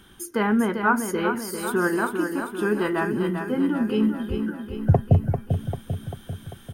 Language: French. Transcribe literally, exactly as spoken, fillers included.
Le système est basé sur l'architecture de la Nintendo GameCube.